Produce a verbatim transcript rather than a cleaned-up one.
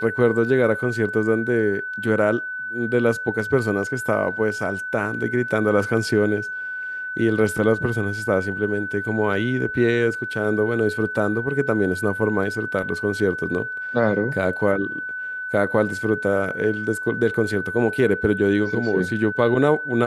Recuerdo llegar a conciertos donde yo era l- de las pocas personas que estaba pues saltando y gritando las canciones y el resto de las personas estaba simplemente como ahí de pie, escuchando, bueno, disfrutando porque también es una forma de disfrutar los conciertos, ¿no? Claro, Cada cual, cada cual disfruta el, desco- del concierto como quiere, pero yo digo sí, como sí. si yo pago una, una